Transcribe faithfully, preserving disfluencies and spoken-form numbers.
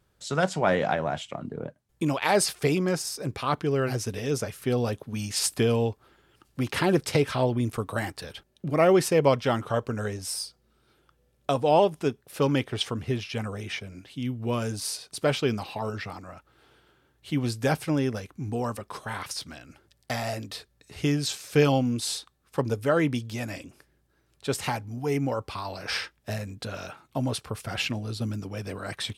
So that's why I latched onto it. You know, as famous and popular as it is, I feel like we still, we kind of take Halloween for granted. What I always say about John Carpenter is, of all of the filmmakers from his generation, he was, especially in the horror genre, he was definitely like more of a craftsman. And his films from the very beginning just had way more polish and uh, almost professionalism in the way they were executed.